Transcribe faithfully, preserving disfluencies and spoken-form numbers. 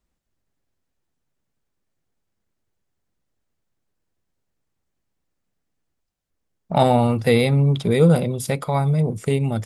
Ờ, thì em chủ yếu là em sẽ coi mấy bộ phim mà